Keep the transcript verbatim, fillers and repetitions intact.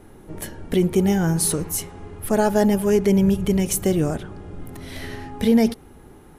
Prin tine însuți, fără a avea nevoie de nimic din exterior. Prin